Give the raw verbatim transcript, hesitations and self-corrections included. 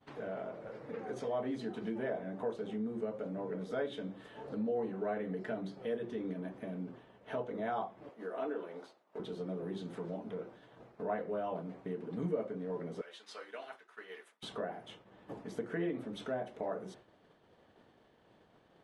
Uh, it's a lot easier to do that. And of course, as you move up in an organization, the more your writing becomes editing and, and helping out your underlings, which is another reason for wanting to write well and be able to move up in the organization, so you don't have to create it from scratch. It's the creating from scratch part that's